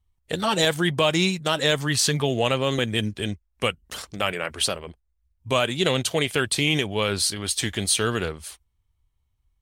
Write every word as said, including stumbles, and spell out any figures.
And not everybody, not every single one of them, and, and, and but ninety-nine percent of them. But, you know, in twenty thirteen, it was, it was too conservative.